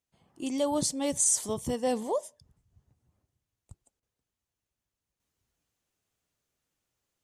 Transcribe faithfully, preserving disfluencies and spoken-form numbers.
Yella wasmi ay tsefḍeḍ tadabut?